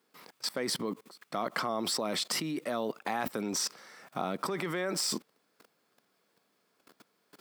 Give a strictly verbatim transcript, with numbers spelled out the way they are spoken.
It's facebook.com slash TL Athens. Uh, click events.